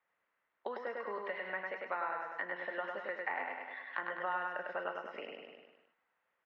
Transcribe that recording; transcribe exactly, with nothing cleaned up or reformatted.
also called the Hermetic vase and the philosopher's egg and the vase of philosophy.